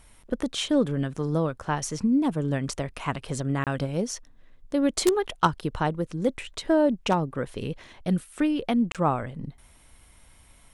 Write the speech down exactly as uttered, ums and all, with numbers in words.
But the children of the lower classes never learnt their catechism nowadays. They were too much occupied with literature, geography, and free and drawing.